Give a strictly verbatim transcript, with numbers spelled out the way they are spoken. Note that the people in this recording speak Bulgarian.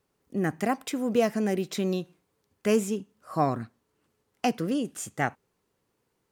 натрапчиво бяха наричани тези хора. Ето ви и цитат.